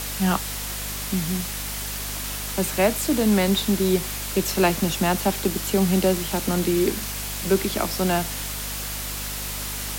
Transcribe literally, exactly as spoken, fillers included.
Ja. Mhm. Was rätst du den Menschen, die jetzt vielleicht eine schmerzhafte Beziehung hinter sich hatten und die wirklich auch so eine